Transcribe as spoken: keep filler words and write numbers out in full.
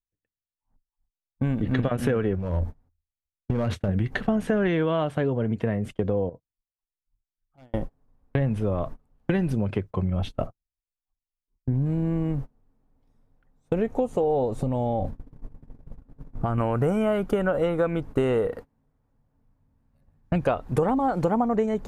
うん、ビッグバンセオリーも見ましたね。ビッグバンセオリーは最後まで見てないんですけど、はい、フレンズは、フレンズも結構見ました。うーん。それこそ、その、あの、恋愛系の映画見て、なんかドラマ、ドラマの恋愛系